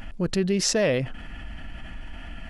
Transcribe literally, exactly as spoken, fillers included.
What did he say?